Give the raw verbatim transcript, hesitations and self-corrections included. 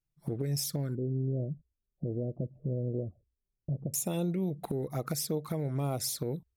obw'ensonda ennyo obwa kacungwa. Akasanduuko akasooka mu maaso